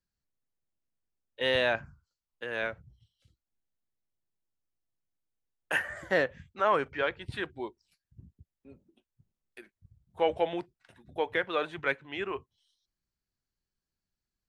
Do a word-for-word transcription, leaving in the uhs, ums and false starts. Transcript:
É, é. É. Não, e o pior é que, tipo, qual, como qualquer episódio de Black Mirror,